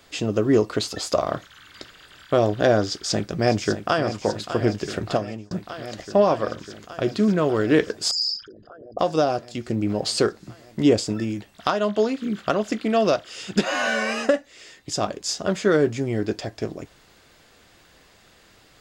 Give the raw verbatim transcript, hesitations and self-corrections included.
of the real crystal star. Well, as Sanctum Manager, I am of course prohibited from telling anyone. However, I do know where it is. Of that, you can be most certain. Yes, indeed. I don't believe you. I don't think you know that. Besides, I'm sure a junior detective like